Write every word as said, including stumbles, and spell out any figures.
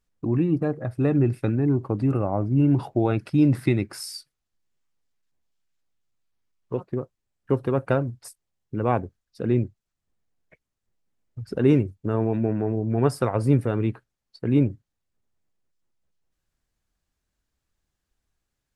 قولي لي تلات افلام للفنان القدير العظيم خواكين فينيكس. شفتي بقى؟ شفتي بقى الكلام اللي بعده؟ اساليني. اساليني، انا م- م- م- ممثل عظيم في امريكا. اساليني.